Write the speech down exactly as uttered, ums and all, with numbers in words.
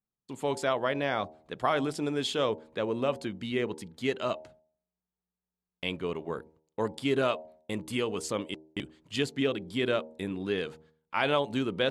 some folks out right now that probably listen to this show that would love to be able to get up and go to work, or get up and deal with some issue. Just be able to get up and live. I don't do the best